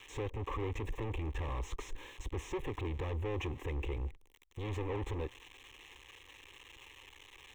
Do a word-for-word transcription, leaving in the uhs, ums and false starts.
certain creative thinking tasks, specifically divergent thinking, using alternate